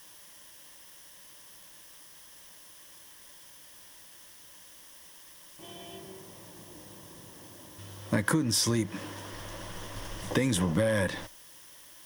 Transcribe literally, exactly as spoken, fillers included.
I couldn't sleep. Things were bad.